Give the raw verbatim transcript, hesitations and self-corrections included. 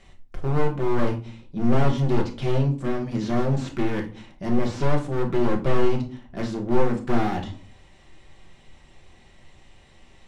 Poor boy imagined it came from his own spirit, and must therefore be obeyed as the word of God.